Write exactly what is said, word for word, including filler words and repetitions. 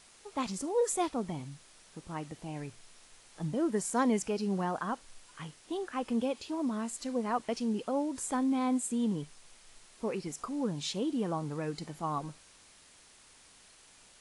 "That is all settled then," replied the fairy. "And though the sun is getting well up, I think I can get to your master without letting the old Sun Man see me, for it is cool and shady along the road to the farm."